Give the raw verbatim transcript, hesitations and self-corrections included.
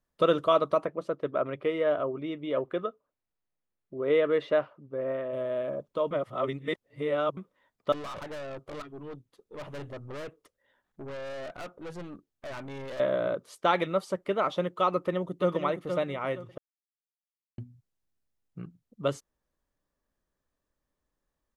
تختار القاعدة بتاعتك مثلا تبقى أمريكية أو ليبي أو كده، وإيه يا باشا بتقعد في أمريكا، هي تطلع حاجة، تطلع جنود واحدة للدبابات، ولازم يعني آه، تستعجل نفسك كده عشان القاعدة التانية ممكن تهجم عليك في ثانية عادي. بس